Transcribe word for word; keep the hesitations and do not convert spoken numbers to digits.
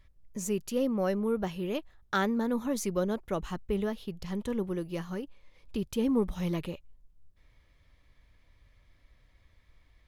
যেতিয়াই মই মোৰ বাহিৰে আন মানুহৰ জীৱনত প্ৰভাৱ পেলোৱা সিদ্ধান্ত ল'বলগীয়া হয় তেতিয়াই মোৰ ভয় লাগে।